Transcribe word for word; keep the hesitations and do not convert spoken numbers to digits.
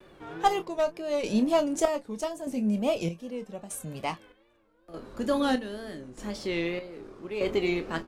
하늘고등학교의 임향자 교장 선생님의 얘기를 들어봤습니다. 어, 그동안은 사실 우리 애들이 밖